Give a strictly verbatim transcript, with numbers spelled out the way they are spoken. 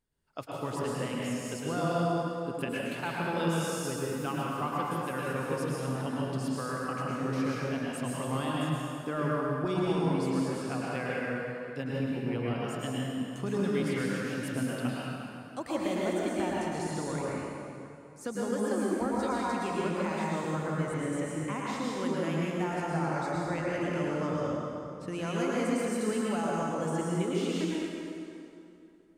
Of course, it thanks as well with venture capitalists, with non-profits that are focused on helping to spur entrepreneurship and self-reliance. There are way more resources out there than people realize, and then put in the research and spend the time. Okay, Ben, let's get back to the story. So Melissa worked hard to get more cash flow for her business and actually won ninety thousand dollars from grant money on a loan. So the online business was doing well, but Melissa knew she could